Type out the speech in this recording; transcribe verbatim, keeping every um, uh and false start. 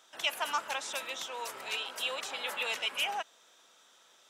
Я сама хорошо вяжу и очень люблю это дело.